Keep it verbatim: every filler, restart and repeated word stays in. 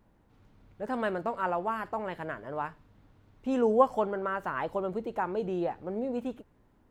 แล้วทำไมมันต้องอาละวาดต้องอะไรขนาดนั้นวะพี่รู้ว่าคนมันมาสายคนมันพฤติกรรมไม่ดีอ่ะมันไม่วิธี